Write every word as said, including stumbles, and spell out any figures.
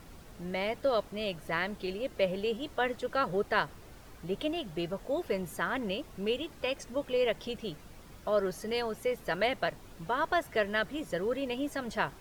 मैं तो अपने एग्ज़ाम के लिए पहले ही पढ़ चुका होता, लेकिन एक बेवकूफ़ इंसान ने मेरी टेक्स्ट बुक ले रखी थी और उसने उसे समय पर वापस करना भी ज़रूरी नहीं समझा।